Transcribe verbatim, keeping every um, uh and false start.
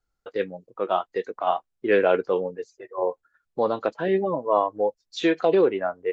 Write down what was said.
建物とかがあってとか、いろいろあると思うんですけど、もうなんか台湾はもう中華料理なんで、